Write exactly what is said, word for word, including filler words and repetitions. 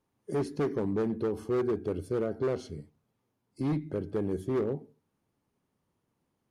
Este convento fue de tercera clase, y perteneció